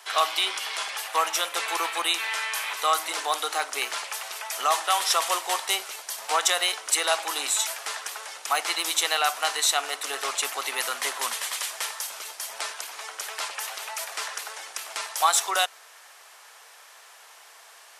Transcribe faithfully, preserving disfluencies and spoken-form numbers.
অবধি পর্যন্ত পুরোপুরি দশ দিন বন্ধ থাকবে। লকডাউন সফল করতে প্রচারে জেলা পুলিশ। মাইতি টিভি চ্যানেল আপনাদের সামনে তুলে ধরছে প্রতিবেদন। দেখুন, পাঁশকুড়া